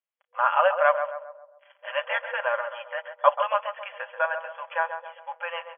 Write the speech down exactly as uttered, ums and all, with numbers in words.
Má ale pravdu. Hned jak se narodíte, automaticky se stanete součástí skupiny